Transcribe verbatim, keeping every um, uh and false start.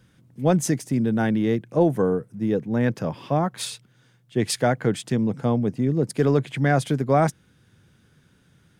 one sixteen to ninety-eight over the Atlanta Hawks. Jake Scott, Coach Tim Lacombe with you. Let's get a look at your Master of the Glass.